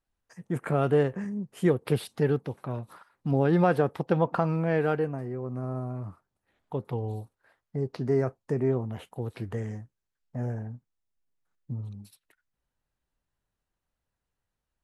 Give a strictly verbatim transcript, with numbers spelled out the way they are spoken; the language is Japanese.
床で火を消してるとか、もう今じゃとても考えられないようなことを平気でやってるような飛行機で、ええ、うん